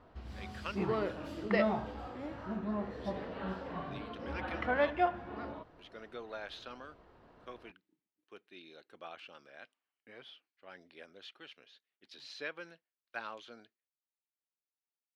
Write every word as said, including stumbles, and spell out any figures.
이건 네. The Dominican 그랬죠? was going to go last summer. COVID put the uh, kibosh on that. Yes. Trying again this Christmas. It's a seven thousand